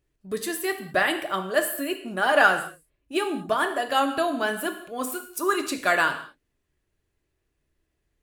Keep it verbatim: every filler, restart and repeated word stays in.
بہٕ چھس یتھ بینک عملس سۭتۍ ناراض یم بنٛد اکاونٹو منٛزٕ پونٛسہٕ ژوٗرِ چھ کڑان۔